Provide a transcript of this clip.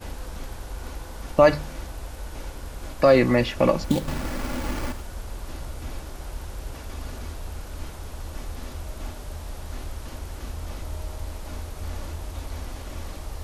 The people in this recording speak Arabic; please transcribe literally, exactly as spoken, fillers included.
طيب. طيب ماشي خلاص.